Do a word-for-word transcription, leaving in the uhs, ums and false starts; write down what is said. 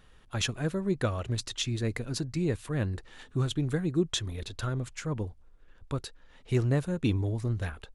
I shall ever regard Mister Cheesacre as a dear friend who has been very good to me at a time of trouble, but he'll never be more than that.